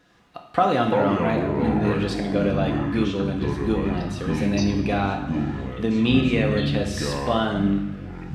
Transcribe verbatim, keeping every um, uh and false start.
Probably on their own, right? And they're just gonna go to like Google and just Google answers, and then you've got the media, which has spun